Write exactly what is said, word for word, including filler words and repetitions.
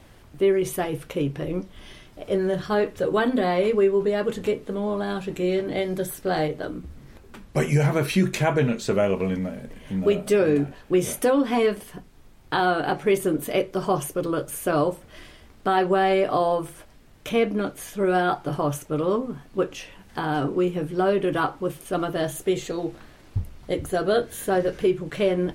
very safekeeping, in the hope that one day we will be able to get them all out again and display them. But you have a few cabinets available in there. In we do. We yeah. still have uh, a presence at the hospital itself by way of cabinets throughout the hospital, which uh, we have loaded up with some of our special exhibits so that people can